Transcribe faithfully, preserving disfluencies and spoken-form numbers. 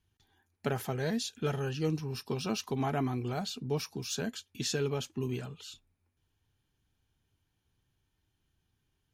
Prefereix les regions boscoses com ara manglars, boscos secs i selves pluvials.